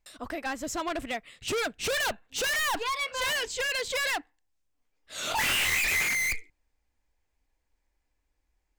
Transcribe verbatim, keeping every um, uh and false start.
Okay, guys, there's someone over there. Shoot him! Shoot him! Shoot him! Get him! Shoot him! Shoot him! Shoot him!